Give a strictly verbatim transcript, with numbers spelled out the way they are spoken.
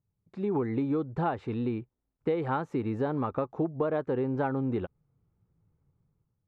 इतली व्हडली योद्धा आशिल्ली तें ह्या सिरिजान म्हाका खूब बऱ्या तरेन जाणून दिलां.